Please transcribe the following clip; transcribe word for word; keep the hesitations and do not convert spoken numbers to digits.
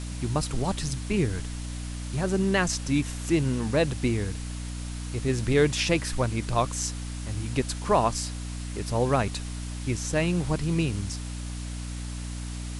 You must watch his beard. He has a nasty, thin, red beard. If his beard shakes when he talks, and he gets cross, it's all right. He is saying what he means.